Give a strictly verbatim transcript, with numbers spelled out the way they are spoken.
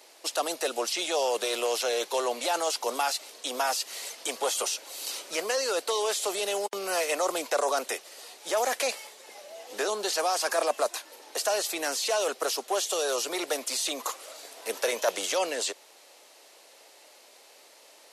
justamente el bolsillo de los eh, colombianos con más y más impuestos. Y en medio de todo esto viene un eh, enorme interrogante. ¿Y ahora qué? ¿De dónde se va a sacar la plata? Está desfinanciado el presupuesto de dos mil veinticinco en treinta billones.